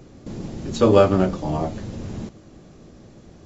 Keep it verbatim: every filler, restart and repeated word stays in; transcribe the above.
It's eleven o'clock.